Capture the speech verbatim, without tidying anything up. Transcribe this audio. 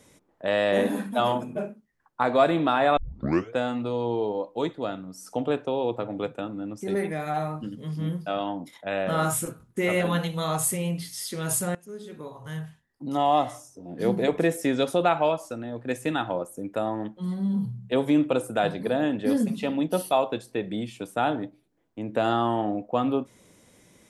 É, então, agora em maio ela tá completando oito anos. Completou ou tá completando, né? Não Que sei. legal. Hum, Uhum. Então, é, Nossa, tá ter um vendo? animal assim de estimação é tudo de bom, né? Nossa, eu, eu preciso. Eu sou da roça, né? Eu cresci na roça. Então, Hum. eu vindo pra cidade grande, eu sentia muita falta de ter bicho, sabe? Então, quando